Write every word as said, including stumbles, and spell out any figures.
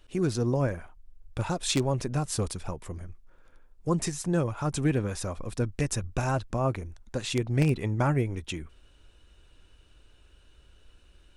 He was a lawyer. Perhaps she wanted that sort of help from him. Wanted to know how to rid of herself of the bitter, bad bargain that she had made in marrying the Jew.